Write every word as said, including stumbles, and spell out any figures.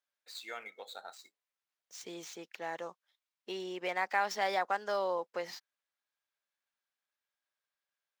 presión y cosas así. Sí, sí, claro. Y ven acá, o sea, ya cuando pues